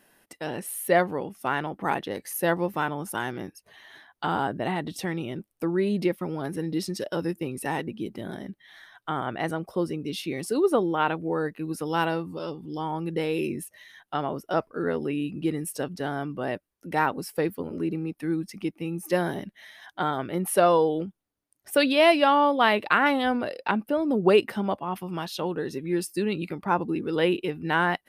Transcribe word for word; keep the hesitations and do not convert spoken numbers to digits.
uh, several final projects, several final assignments uh, that I had to turn in, three different ones in addition to other things I had to get done um, as I'm closing this year. So it was a lot of work. It was a lot of, of long days. Um, I was up early getting stuff done, but God was faithful in leading me through to get things done. Um, and so, so yeah, y'all, like I am, I'm feeling the weight come up off of my shoulders. If you're a student, you can probably relate. If not,